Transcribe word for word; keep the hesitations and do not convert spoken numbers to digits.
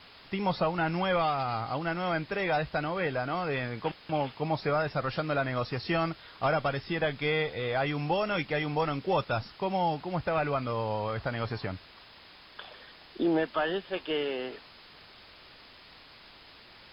Asistimos a una nueva a una nueva entrega de esta novela, ¿no? De cómo cómo se va desarrollando la negociación. Ahora pareciera que eh, hay un bono y que hay un bono en cuotas. ¿Cómo cómo está evaluando esta negociación? Y me parece que